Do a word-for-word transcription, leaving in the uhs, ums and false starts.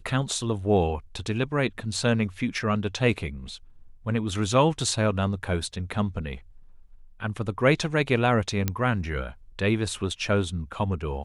Council of War to deliberate concerning future undertakings, when it was resolved to sail down the coast in company, and for the greater regularity and grandeur Davis was chosen Commodore.